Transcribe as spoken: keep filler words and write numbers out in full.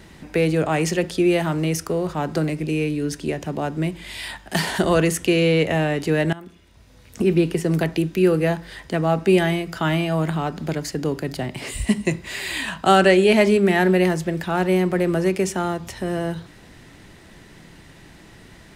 पे जो आइस रखी हुई है हमने इसको हाथ धोने के लिए यूज़ किया था बाद में। और इसके जो है ना ये भी एक किस्म का टिप हो गया, जब आप भी आएँ खाएं और हाथ बर्फ़ से धो कर जाएँ। और ये है जी, मैं और मेरे हस्बैंड खा रहे हैं बड़े मज़े के साथ।